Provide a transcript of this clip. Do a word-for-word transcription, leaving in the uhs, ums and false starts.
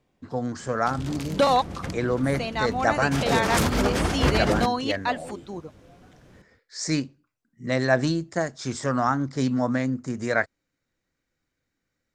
con Solamili Doc e lo mette se innamora davanti di Clara e decide noi al futuro. Sì, nella vita ci sono anche i momenti di raccolta.